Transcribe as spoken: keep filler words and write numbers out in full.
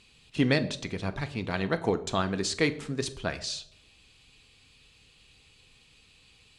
She meant to get her packing done in record time and escape from this place.